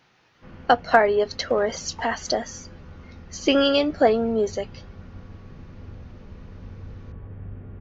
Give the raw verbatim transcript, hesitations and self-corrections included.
A party of tourists passed us, singing and playing music.